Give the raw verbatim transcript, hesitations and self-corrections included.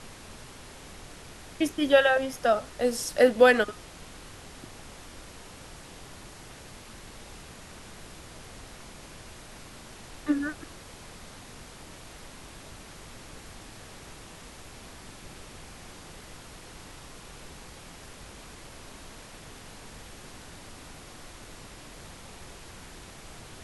Sí, sí, yo lo he visto. Es, es bueno. Ujú.